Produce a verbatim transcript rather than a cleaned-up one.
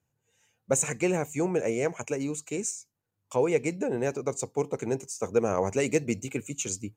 بس هتجي لها في يوم من الايام هتلاقي يوز كيس قويه جدا ان هي تقدر تسبورتك ان انت تستخدمها، او هتلاقي جيت بيديك الفيتشرز دي.